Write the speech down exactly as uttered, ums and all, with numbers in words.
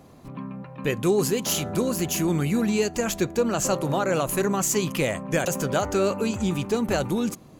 Pe douăzeci și douăzeci și unu iulie te așteptăm la satul mare la ferma Seiche. De această dată îi invităm pe adulți